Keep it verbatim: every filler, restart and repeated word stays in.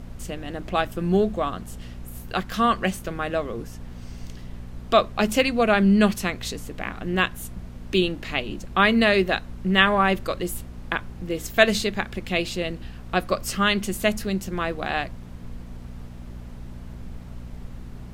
him and apply for more grants. I can't rest on my laurels. But I tell you what I'm not anxious about, and that's being paid. I know that now I've got this uh, this fellowship application, I've got time to settle into my work.